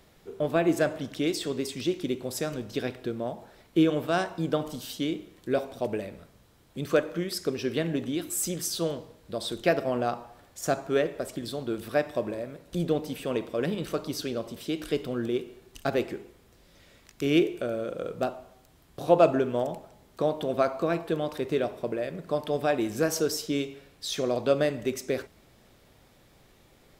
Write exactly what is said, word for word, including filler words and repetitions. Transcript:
On va les impliquer sur des sujets qui les concernent directement et on va identifier leurs problèmes. Une fois de plus, comme je viens de le dire, s'ils sont dans ce cadran-là, ça peut être parce qu'ils ont de vrais problèmes. Identifions les problèmes. Une fois qu'ils sont identifiés, traitons-les avec eux. Et euh, bah, probablement, quand on va correctement traiter leurs problèmes, quand on va les associer sur leur domaine d'expertise,